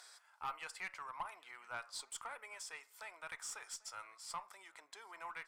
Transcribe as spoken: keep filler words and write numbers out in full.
I'm just here to remind you that subscribing is a thing that exists and something you can do in order